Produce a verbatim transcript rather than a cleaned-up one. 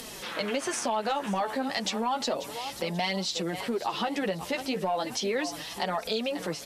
In Mississauga, Markham, and Toronto, they managed to recruit one hundred fifty volunteers and are aiming for